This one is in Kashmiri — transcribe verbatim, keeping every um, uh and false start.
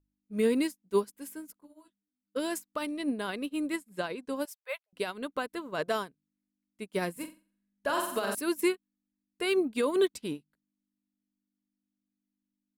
میٲنس دوست سٕنٛز کور ٲس پننہ نانہ ہنٛدس زایہ دۄہس پیٹھ گیونہٕ پتہٕ ودان تکیاز تس باسیٛوو ز تٔمۍ گیوٚو نہٕ ٹھیک۔